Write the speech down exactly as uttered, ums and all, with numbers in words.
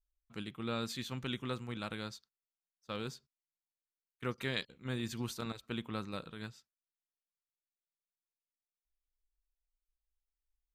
Películas, sí son películas muy largas, ¿sabes? Creo que me disgustan las películas largas.